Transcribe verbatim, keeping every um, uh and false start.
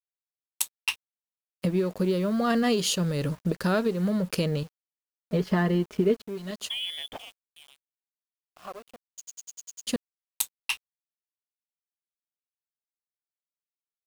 ebyokulya y'omwana ishomero bikaba birimu mukene ekyaretire kibina cyo habo